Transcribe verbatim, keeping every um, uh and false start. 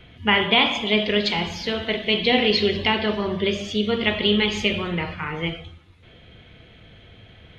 Valdés retrocesso per peggior risultato complessivo tra prima e seconda fase.